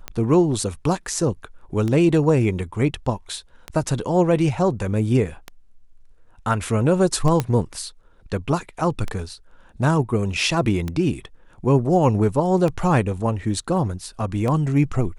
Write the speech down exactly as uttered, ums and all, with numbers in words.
the rolls of black silk were laid away in the great box that had already held them a year. And for another twelve months, the black alpacas, now grown shabby indeed, were worn with all the pride of one whose garments are beyond reproach.